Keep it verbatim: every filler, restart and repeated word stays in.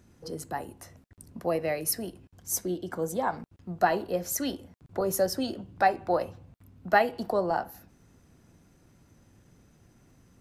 is bite. Boy very sweet. Sweet equals yum. Bite if sweet. Boy so sweet, bite boy. Bite equal love.